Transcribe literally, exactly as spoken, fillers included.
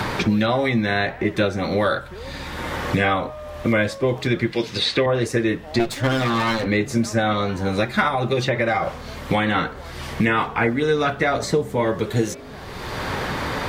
knowing that it doesn't work. Now, when I spoke to the people at the store, they said it did turn on, it made some sounds, and I was like, huh, I'll go check it out. Why not? Now, I really lucked out so far because